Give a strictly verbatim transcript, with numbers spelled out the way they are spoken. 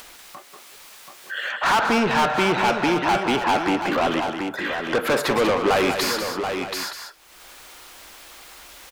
Happy, happy, happy, happy, happy Diwali, the festival of lights.